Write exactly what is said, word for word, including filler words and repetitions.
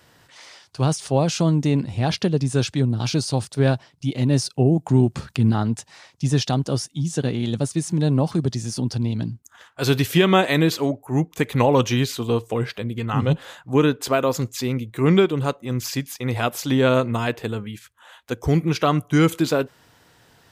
Du hast vorher schon den Hersteller dieser Spionagesoftware, die N S O Group, genannt. Diese stammt aus Israel. Was wissen wir denn noch über dieses Unternehmen? Also die Firma N S O Group Technologies, oder vollständiger Name, mhm. wurde zweitausendzehn gegründet und hat ihren Sitz in Herzliya nahe Tel Aviv. Der Kundenstamm dürfte seit